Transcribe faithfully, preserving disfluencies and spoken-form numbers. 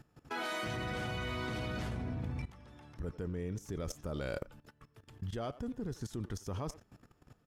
ප්‍රථමයෙන් සිරස්තල ජාත්‍යන්තර සිසුන්ට සහ